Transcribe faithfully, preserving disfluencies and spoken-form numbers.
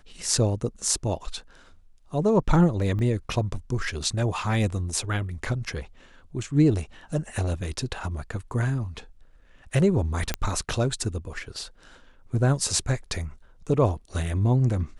he saw that the spot, although apparently a mere clump of bushes no higher than the surrounding country, was really an elevated hummock of ground. Anyone might have passed close to the bushes, without suspecting that aught lay among them.